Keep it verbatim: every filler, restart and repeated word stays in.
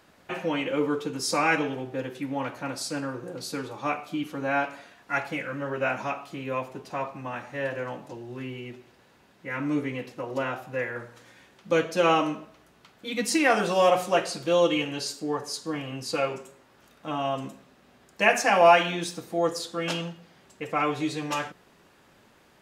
point over to the side a little bit if you want to kind of center this. There's a hotkey for that. I can't remember that hotkey off the top of my head, I don't believe. Yeah, I'm moving it to the left there. But um, you can see how there's a lot of flexibility in this fourth screen. So um, that's how I use the fourth screen if I was using my...